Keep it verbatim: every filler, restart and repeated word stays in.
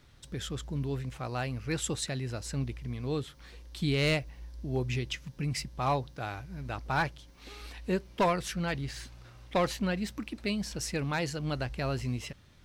As pessoas, quando ouvem falar em ressocialização de criminoso, que é o objetivo principal da, da P A C, é, torce o nariz. Torce o nariz porque pensa ser mais uma daquelas iniciativas